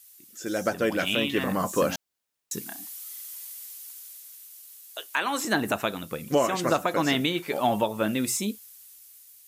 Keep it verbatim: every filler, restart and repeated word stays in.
C'est la bataille c'est de moyen, la fin qui est vraiment poche. C'est... Allons-y dans les affaires qu'on n'a pas aimées. Ouais, si on a des affaires qu'on a aimées, qu'on va revenir aussi.